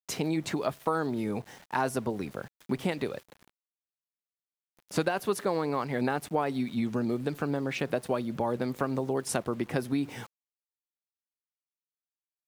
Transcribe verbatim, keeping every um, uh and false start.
continue to affirm you as a believer. We can't do it. So that's what's going on here, and that's why you, you remove them from membership. That's why you bar them from the Lord's Supper, because we